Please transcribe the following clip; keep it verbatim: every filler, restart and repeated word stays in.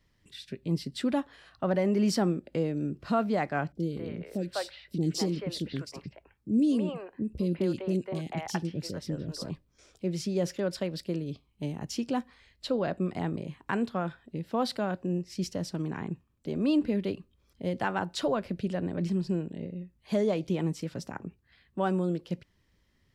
institutter, og hvordan det ligesom øhm, påvirker det, det folks finansielle beslutningstagning. Min P H D, den er artikelbaseret, som du også sagde. Det vil sige, at jeg skriver tre forskellige øh, artikler. To af dem er med andre øh, forskere, den sidste er så min egen. Det er min P H D. Øh, der var to af kapitlerne, hvor ligesom sådan, øh, havde jeg idéerne til fra starten. Hvorimod mit kapitel